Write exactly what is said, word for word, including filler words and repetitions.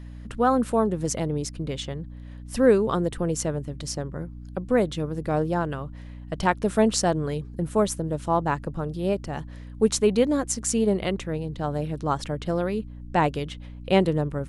well informed of his enemy's condition, threw, on the twenty-seventh of December, a bridge over the Garigliano, attacked the French suddenly, and forced them to fall back upon Gaeta, which they did not succeed in entering until they had lost artillery, baggage, and a number of